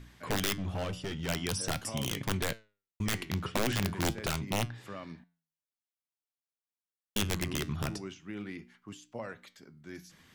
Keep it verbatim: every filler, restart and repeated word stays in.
Kollegen Jorge Jair Saty von der Economic Inclusion Group danken, die gegeben hat.